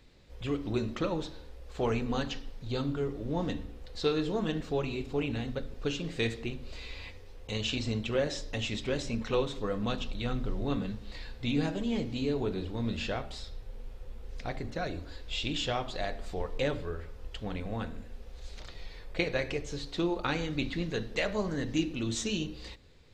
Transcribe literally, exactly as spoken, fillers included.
went close for a much younger woman. So this woman, forty-eight, forty-nine, but pushing fifty, and she's in dress and she's dressed in clothes for a much younger woman. Do you have any idea where this woman shops? I can tell you, she shops at Forever twenty-one. Okay, that gets us to I am between the devil and the deep blue sea.